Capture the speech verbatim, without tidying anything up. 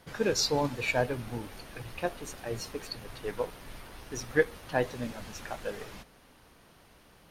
He could have sworn the shadow moved when he kept his eyes fixed on the table, his grip tightening on his cutlery.